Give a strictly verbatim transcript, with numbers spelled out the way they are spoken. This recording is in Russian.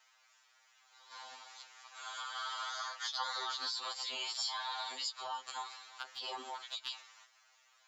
Что можно смотреть бесплатно? Какие мультики?